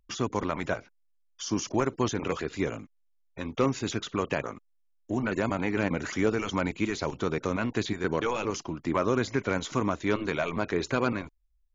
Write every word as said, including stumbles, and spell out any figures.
por la mitad. Sus cuerpos enrojecieron. Entonces explotaron. Una llama negra emergió de los maniquíes autodetonantes y devoró a los cultivadores de transformación del alma que estaban en